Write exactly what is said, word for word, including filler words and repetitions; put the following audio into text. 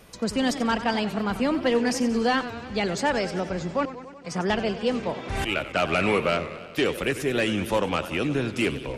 Cuestiones que marcan la información, pero una sin duda, ya lo sabes, lo presupone, es hablar del tiempo. La Tabla Nueva te ofrece la información del tiempo.